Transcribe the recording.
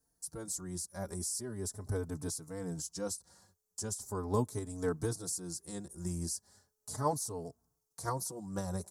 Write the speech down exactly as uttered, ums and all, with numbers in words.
dispensaries at a serious competitive disadvantage just just for locating their businesses in these council councilmatic